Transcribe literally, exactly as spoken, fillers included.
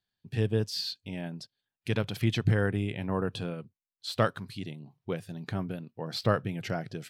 pivots and get up to feature parity in order to start competing with an incumbent or start being attractive